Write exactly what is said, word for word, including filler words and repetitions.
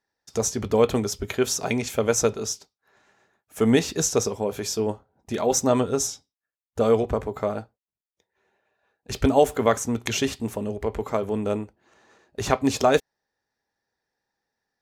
dass die Bedeutung des Begriffs eigentlich verwässert ist. Für mich ist das auch häufig so. Die Ausnahme ist der Europapokal. Ich bin aufgewachsen mit Geschichten von Europapokalwundern. Ich habe nicht live